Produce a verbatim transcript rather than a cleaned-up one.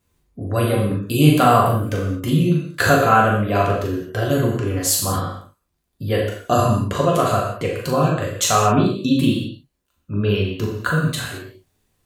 वयम् एतावन्तं दीर्घकालं यावत् दलरूपेण स्मः यत् अहं भवतः त्यक्त्वा गच्छामि इति मे दुःखं जायते।